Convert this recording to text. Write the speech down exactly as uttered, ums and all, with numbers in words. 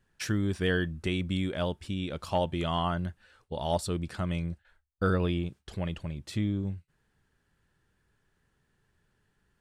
Truth, their debut L P, A Call Beyond, will also be coming early twenty twenty-two.